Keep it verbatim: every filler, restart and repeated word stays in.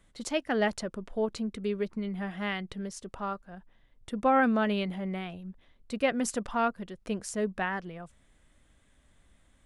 to take a letter purporting to be written in her hand to Mister Parker, to borrow money in her name, to get Mister Parker to think so badly of her.